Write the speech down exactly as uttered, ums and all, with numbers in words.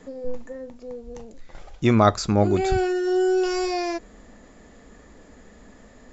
И Макс могут.